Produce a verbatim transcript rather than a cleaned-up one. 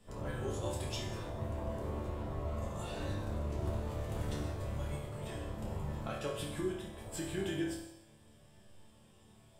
Hoch auf den Jeep. Meine Güte. Ich glaube, Security, Security jetzt